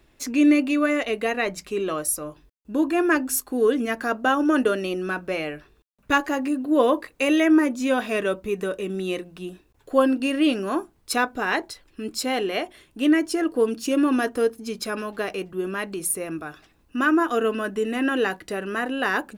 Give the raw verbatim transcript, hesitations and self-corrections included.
Gi ne giweyo e garaj kiloso. Buge mag skul nyaka baw mondo onen maber. Paka gi guok ele ma ji ohero pidho e miergi. Kuon gi ring'o, chapat, mchele gin achiel kuom chiemo ma thoth ji chamoga e dwe ma Disemba. Mama oromo dhi neno laktar mar lak